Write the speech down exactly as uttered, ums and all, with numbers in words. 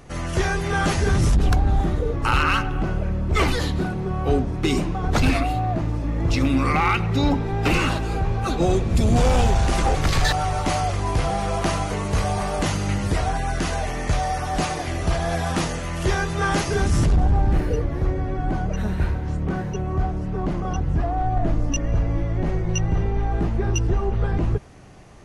Ah! Ou B? De um lado ou do outro?